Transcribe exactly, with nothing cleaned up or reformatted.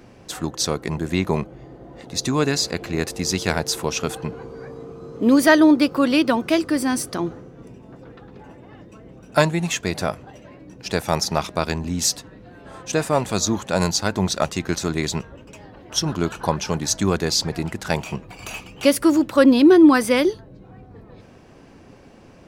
Das Flugzeug in Bewegung. Die Stewardess erklärt die Sicherheitsvorschriften. Nous allons décoller dans quelques instants. Ein wenig später. Stefans Nachbarin liest. Stefan versucht, einen Zeitungsartikel zu lesen. Zum Glück kommt schon die Stewardess mit den Getränken. Qu'est-ce que vous prenez, mademoiselle?